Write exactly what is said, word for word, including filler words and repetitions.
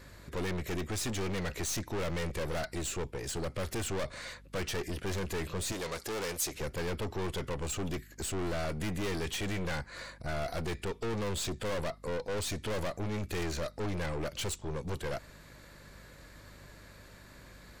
polemiche di questi giorni, ma che sicuramente avrà il suo peso. Da parte sua poi c'è il Presidente del Consiglio Matteo Renzi, che ha tagliato corto e proprio sul di, sulla D D L Cirinnà eh, ha detto o non si trova o, o si trova un'intesa o in aula ciascuno voterà